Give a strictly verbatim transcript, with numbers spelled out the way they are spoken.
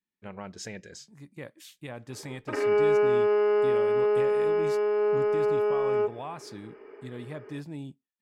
on Ron DeSantis. Yeah, yeah, DeSantis and Disney, you know, at least with Disney filing the lawsuit, you know, you have Disney